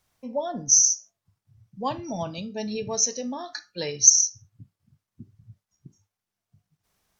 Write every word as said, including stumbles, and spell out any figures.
Once, one morning when he was at a marketplace.